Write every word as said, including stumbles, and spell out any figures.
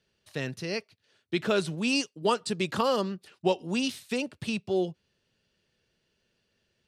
authentic because we want to become what we think people